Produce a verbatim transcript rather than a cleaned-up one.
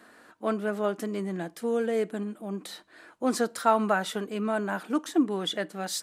Und wir wollten in der Natur leben und unser Traum war schon immer, nach Luxemburg etwas